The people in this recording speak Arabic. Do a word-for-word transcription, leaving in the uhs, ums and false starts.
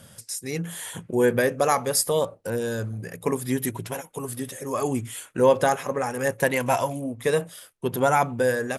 سنين. وبقيت بلعب يا اسطى كول اوف ديوتي. كنت بلعب كول اوف ديوتي حلو قوي، اللي هو بتاع الحرب العالميه التانيه بقى وكده. كنت بلعب آه،